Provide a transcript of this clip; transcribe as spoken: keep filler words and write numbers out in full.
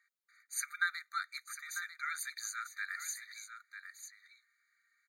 Si vous n'avez pas écouté ces deux épisodes de la série,